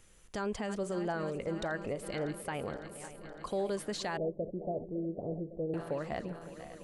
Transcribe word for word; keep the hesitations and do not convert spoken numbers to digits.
Dantes was alone in darkness and in silence, cold as the shadows that he felt breathe on his burning forehead.